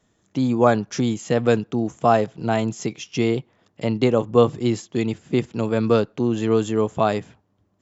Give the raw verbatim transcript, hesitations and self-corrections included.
T one three seven two five nine six J and date of birth is twenty fifth November two zero zero five